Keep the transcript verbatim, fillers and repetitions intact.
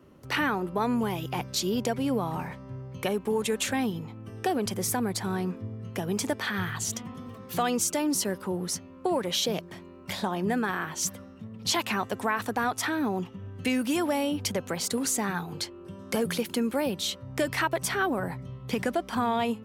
Pound one way at G W R. Go board your train. Go into the summertime. Go into the past. Find stone circles. Board a ship. Climb the mast. Check out the graph about town. Boogie away to the Bristol Sound. Go Clifton Bridge. Go Cabot Tower. Pick up a pie.